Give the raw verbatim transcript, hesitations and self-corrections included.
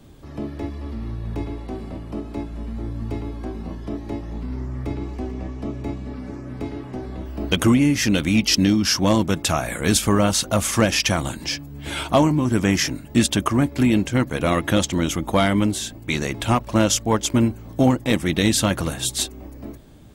The creation of each new Schwalbe tire is for us a fresh challenge. Our motivation is to correctly interpret our customers' requirements, be they top-class sportsmen or everyday cyclists.